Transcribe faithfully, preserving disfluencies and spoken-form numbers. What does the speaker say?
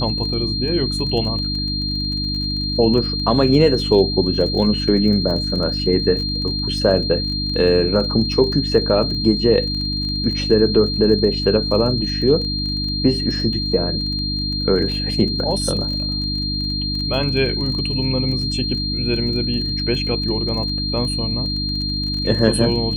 kamp atarız diye, yoksa donardık. Olur ama yine de soğuk olacak, onu söyleyeyim ben sana şeyde, Husser'de. Ee, rakım çok yüksek abi, gece üçlere, dörtlere, beşlere falan düşüyor. Biz üşüdük yani. Öyle söyleyeyim ben Olsun sana. Ya. Bence uyku tulumlarımızı çekip üzerimize bir üç beş kat yorgan attıktan sonra çok sorun olacak.